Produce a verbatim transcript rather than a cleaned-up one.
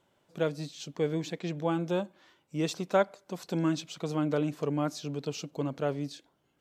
sprawdzić, czy pojawiły się jakieś błędy. Jeśli tak, to w tym momencie przekazywanie dalej informacji, żeby to szybko naprawić